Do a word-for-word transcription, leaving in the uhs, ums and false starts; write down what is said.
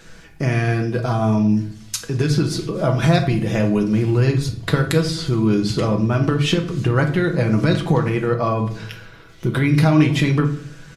And um, this is, I'm happy to have with me Liz Kirkus, who is a membership director and events coordinator of the Greene County Chamber